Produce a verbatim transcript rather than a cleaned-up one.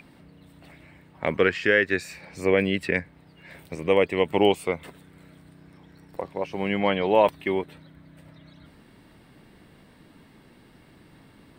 Обращайтесь, звоните, задавайте вопросы. По вашему вниманию лапки вот.